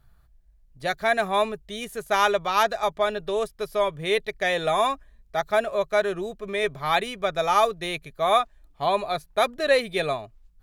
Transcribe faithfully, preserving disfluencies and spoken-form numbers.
जखन हम तीस साल बाद अपन दोस्तसँ भेँट कयलहुँ तखन ओकर रूपमे भारी बदलाव देखि कऽ हम स्तब्ध रहि गेलहुँ।